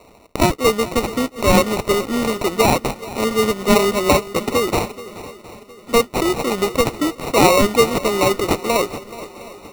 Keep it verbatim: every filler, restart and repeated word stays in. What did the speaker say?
partly because this man has been easy to get, and we have grown to like the fruit, but chiefly because this flower gives a lighter smoke.